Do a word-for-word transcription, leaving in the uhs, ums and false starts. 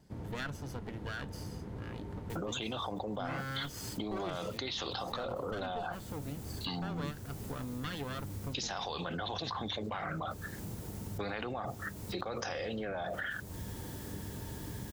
diversas habilidades. Né? Đôi khi nó không công bằng, nhưng mà cái sự thật là um, cái xã hội mình nó cũng không công bằng mà. Phương thấy đúng không? Thì có thể như là